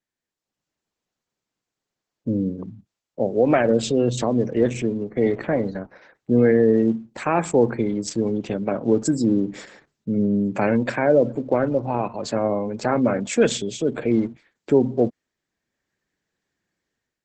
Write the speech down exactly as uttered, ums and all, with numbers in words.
嗯，哦，我买的是小米的，也许你可以看一下，因为他说可以一次用一天半，我自己，嗯，反正开了不关的话，好像加满确实是可以，就我